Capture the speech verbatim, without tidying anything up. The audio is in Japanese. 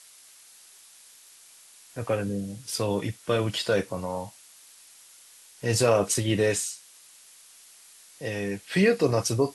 だからね、そう、いっぱい置きたいかな。え、じゃあ次です。えー冬と夏どっ